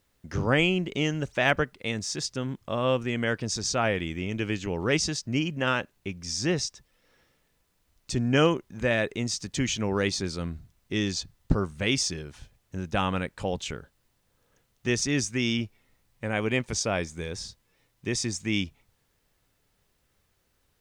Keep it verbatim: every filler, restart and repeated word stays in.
Grained in the fabric and system of the American society, the individual racist need not exist to note that institutional racism is pervasive in the dominant culture. This is the, and I would emphasize this, this is the